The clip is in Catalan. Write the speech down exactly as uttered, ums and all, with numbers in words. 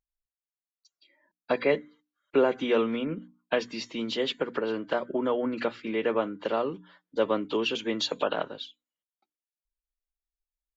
Aquest platihelmint es distingeix per presentar una única filera ventral de ventoses ben separades.